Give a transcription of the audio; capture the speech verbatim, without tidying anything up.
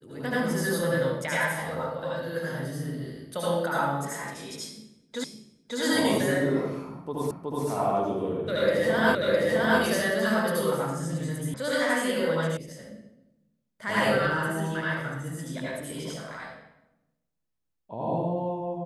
但不是说那种家财万贯，就是可能就是中高产阶级，就是就是女生不不差就对了。对，然后对，然后女生就是她们住的房子是女生自己，就是她是一个完全女生，她也有办法自己买房子，自己养自己的小孩。哦，